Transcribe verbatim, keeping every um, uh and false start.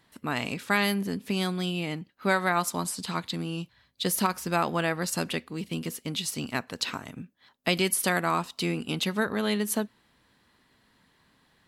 my friends and family and whoever else wants to talk to me just talks about whatever subject we think is interesting at the time. I did start off doing introvert-related subjects.